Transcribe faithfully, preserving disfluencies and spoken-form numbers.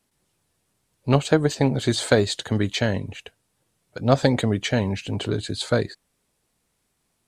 Not everything that is faced can be changed, but nothing can be changed until it is faced.